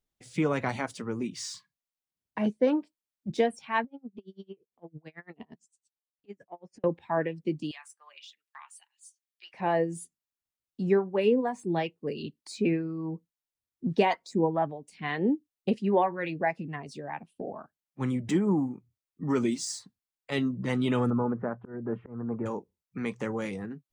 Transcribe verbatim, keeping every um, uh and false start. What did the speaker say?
feel like I have to release? I think just having the awareness is also part of the de-escalation process, because you're way less likely to get to a level ten if you already recognize you're at a four. When you do release, and then, you know, in the moments after the shame and the guilt make their way in,